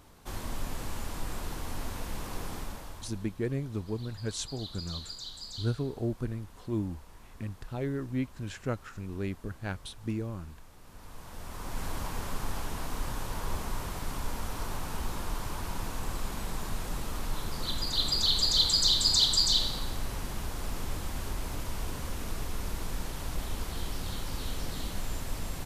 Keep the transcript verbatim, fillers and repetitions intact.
The beginning the woman had spoken of, little opening clue, entire reconstruction lay perhaps beyond.